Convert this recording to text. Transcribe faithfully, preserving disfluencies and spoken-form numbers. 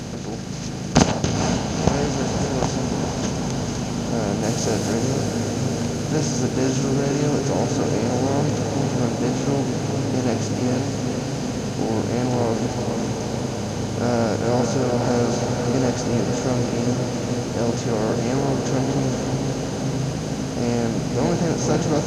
Apple. Uh, next set radio. This is a digital radio. It's also analog. We'll run digital N X D N or analog. Uh, it also has N X D N trunking, L T R analog trunking, and the only thing that sucks about